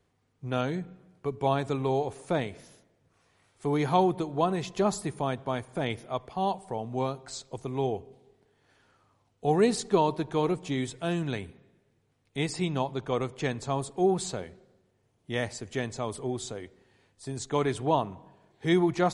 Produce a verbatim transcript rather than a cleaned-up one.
No, but by the law of faith. For we hold that one is justified by faith apart from works of the law. Or is God the God of Jews only? Is he not the God of Gentiles also? Yes, of Gentiles also. Since God is one, who will justify